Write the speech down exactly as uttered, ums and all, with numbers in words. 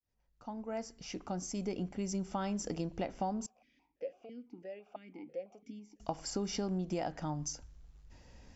Congress should consider increasing fines against platforms that fail to verify the identities of social media accounts.